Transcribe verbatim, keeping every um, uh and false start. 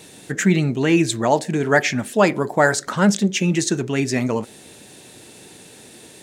Retreating blades relative to the direction of flight requires constant changes to the blade's angle of